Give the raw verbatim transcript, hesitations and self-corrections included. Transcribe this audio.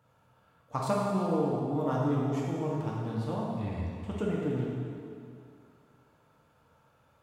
곽상도 의원 아들이 오십억 원을 받으면서 네. 초점이 또 이제